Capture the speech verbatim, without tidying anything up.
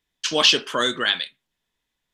dishwasher programming.